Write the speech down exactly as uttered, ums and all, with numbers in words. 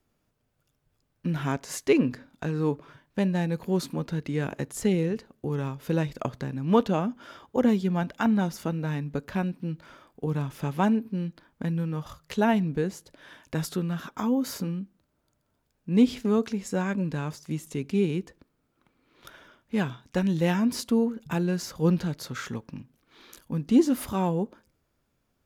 ein hartes Ding. Also wenn deine Großmutter dir erzählt oder vielleicht auch deine Mutter oder jemand anders von deinen Bekannten oder Verwandten, wenn du noch klein bist, dass du nach außen nicht wirklich sagen darfst, wie es dir geht, ja, dann lernst du alles runterzuschlucken. Und diese Frau,